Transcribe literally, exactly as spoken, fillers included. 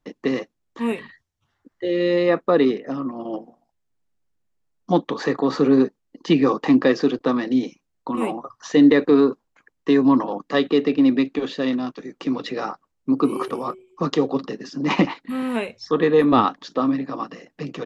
ってて、はい。で、やっぱり、あの、もっと成功する事業を展開するために、こはい。の戦略っていうものを体系的に勉強したいなという気持ちがむくむくとわえ湧き起こってですね、ー、はい。それでまあ、ちょっとアメリカまで勉強